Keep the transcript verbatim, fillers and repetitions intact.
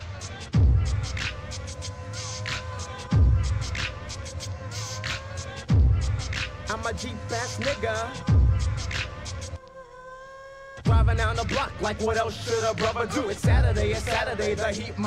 I'm a Jeep-ass nigga, driving down the block like what else should a brother do? It's Saturday, it's Saturday, the heat